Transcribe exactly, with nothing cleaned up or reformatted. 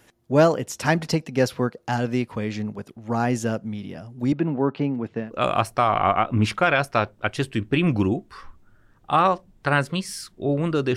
Well, it's time to take the guesswork out of the equation with Rise Up Media. We've been working with them. Asta, a, mișcarea asta acestui prim grup a transmis o undă de